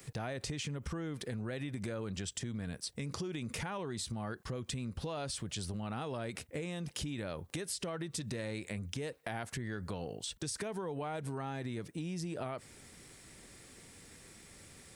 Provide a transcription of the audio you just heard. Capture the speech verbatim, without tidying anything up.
Dietitian approved and ready to go in just two minutes, including Calorie Smart, Protein Plus, which is the one I like, and Keto. Get started today and get after your goals. Discover a wide variety of easy options.